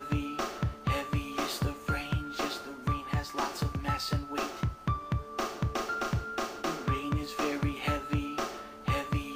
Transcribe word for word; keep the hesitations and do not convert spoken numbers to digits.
Heavy, heavy is the rain, yes the rain has lots of mass and weight. The rain is very heavy, heavy